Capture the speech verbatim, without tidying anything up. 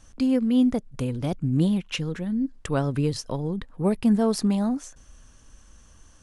Do you mean that they let mere children, twelve years old, work in those mills?